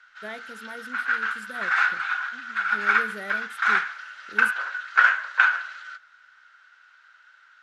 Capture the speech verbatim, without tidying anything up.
judaicas mais influentes da época. Uhum. Então, eles eram, tipo, os